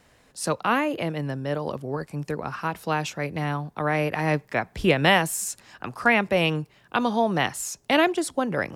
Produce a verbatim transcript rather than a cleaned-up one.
So I am in the middle of working through a hot flash right now, all right? I've got P M S, I'm cramping, I'm a whole mess. And I'm just wondering,